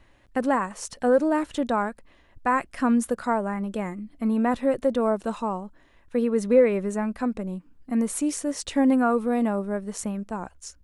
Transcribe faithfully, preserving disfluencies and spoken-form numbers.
At last, a little after dark, back comes the carline again, and he met her at the door of the hall, for he was weary of his own company, and the ceaseless turning over and over of the same thoughts.